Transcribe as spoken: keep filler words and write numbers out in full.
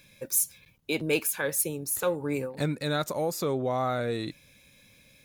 it makes her seem so real. And and that's also why